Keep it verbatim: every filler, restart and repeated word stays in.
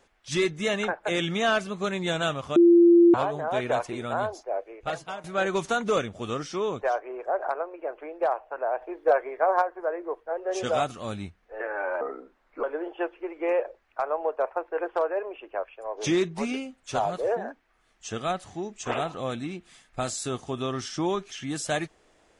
جدی یعنی علمی عرض میکنین یا نه میخواد حال اون غیرت ایرانی است؟ پس حرفی برای گفتن داریم، خدا رو شکر. دقیقاً الان میگم تو این ده سال اخیر دقیقاً حرفی برای گفتن داریم. چقدر عالی. جالب این چیزی که دیگه الان متفصل صادر میشه کفش ما. جدی؟ چقدر خوب. چقدر خوب، چقدر عالی. پس خدا رو شکر. یه سری